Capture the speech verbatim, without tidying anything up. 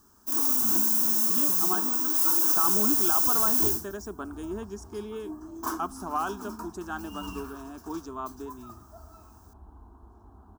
तो पता है ये हमारी मतलब सामूहिक लापरवाही एक तरह से बन गई है, जिसके लिए अब सवाल जब पूछे जाने बंद हो गए हैं, कोई जवाब दे नहीं है।